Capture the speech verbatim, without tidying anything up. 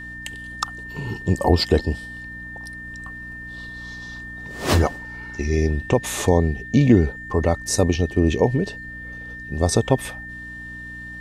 und ausstecken. Ja, den Topf von Eagle Products habe ich natürlich auch mit, den Wassertopf.